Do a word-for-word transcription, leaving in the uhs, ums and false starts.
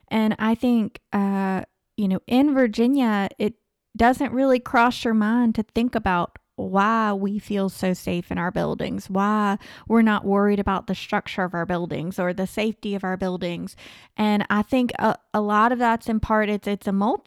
And I think, uh, you know, in Virginia, it doesn't really cross your mind to think about why we feel so safe in our buildings, why we're not worried about the structure of our buildings or the safety of our buildings. And I think a, a lot of that's in part, it's, it's a multi